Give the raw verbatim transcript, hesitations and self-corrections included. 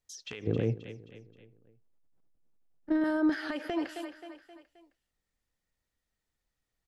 Jamie Lee. Um, I think